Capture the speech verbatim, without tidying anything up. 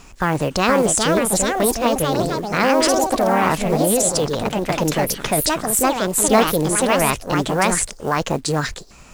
Farther down the street, the squint Irene lounged at the door of her new studio, a converted coach, smoking a cigarette and dressed like a jockey.